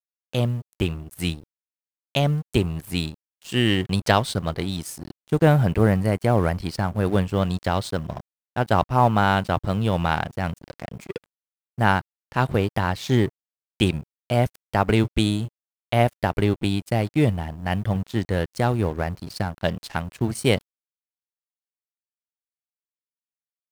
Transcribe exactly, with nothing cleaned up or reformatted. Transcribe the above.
em tìm gì。em tìm gì是你找什么的意思，就跟很多人在交友软体上会问说你找什么，要找炮吗？找朋友吗？这样子的感觉。那他回答是 tìm F W B。F W B 在越南男同志的交友软体上很常出现。